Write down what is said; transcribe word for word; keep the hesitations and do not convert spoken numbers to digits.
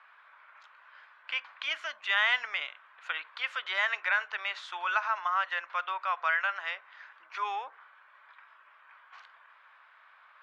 कि किस जैन में सॉरी किस जैन ग्रंथ में सोलह महाजनपदों का वर्णन है जो